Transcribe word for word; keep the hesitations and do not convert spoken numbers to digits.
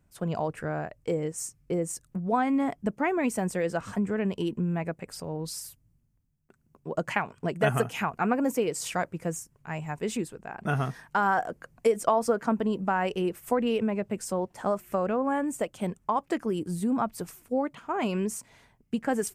Sony Ultra is is one. The primary sensor is one hundred eight megapixels. A count, like that's uh-huh. a count. I'm not going to say it's sharp because I have issues with that. Uh-huh. Uh, it's also accompanied by a forty-eight megapixel telephoto lens that can optically zoom up to four times because it's